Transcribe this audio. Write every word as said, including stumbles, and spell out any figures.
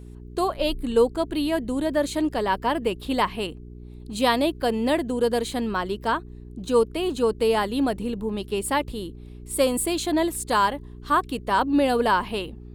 तो एक लोकप्रिय दूरदर्शन कलाकार देखील आहे, ज्याने कन्नड दूरदर्शन मालिका 'जोते जोतेयाली' मधील भूमिकेसाठी 'सेन्सेशनल स्टार' हा किताब मिळवला आहे.